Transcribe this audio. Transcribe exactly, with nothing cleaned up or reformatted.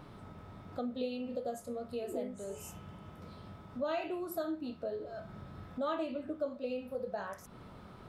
complain to the customer care yes. centers. Why do some people uh, not able to complain for the bats?